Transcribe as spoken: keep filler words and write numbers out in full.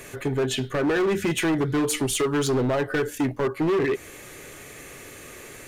convention primarily featuring the builds from servers in the Minecraft theme park community.